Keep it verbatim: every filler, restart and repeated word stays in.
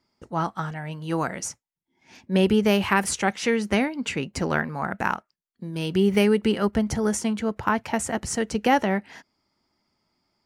while honoring yours. Maybe they have structures they're intrigued to learn more about. Maybe they would be open to listening to a podcast episode together